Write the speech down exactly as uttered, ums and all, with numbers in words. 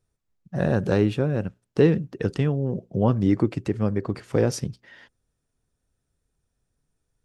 É, daí já era. Te- Eu tenho um, um amigo que teve um amigo que foi assim.